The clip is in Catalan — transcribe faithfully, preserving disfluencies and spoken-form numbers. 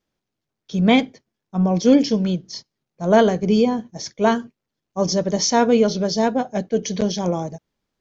Quimet, amb els ulls humits de l'alegria, és clar, els abraçava i els besava a tots dos alhora.